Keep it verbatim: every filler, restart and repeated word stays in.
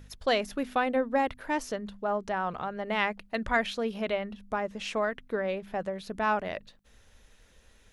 its place we find a red crescent well down on the neck and partially hidden by the short gray feathers about it.